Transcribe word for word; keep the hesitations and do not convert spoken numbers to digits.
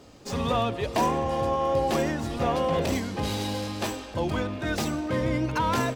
Love you, always love you. With this ring I